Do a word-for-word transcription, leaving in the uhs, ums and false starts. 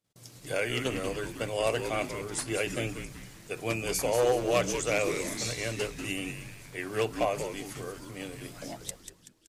Yeah, even though there's been a lot of controversy, I think that when this all washes out, it's going to end up being a real positive for our community.